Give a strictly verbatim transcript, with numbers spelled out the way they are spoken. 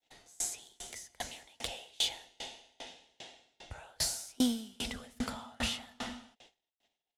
seeks communication. Proceed with caution.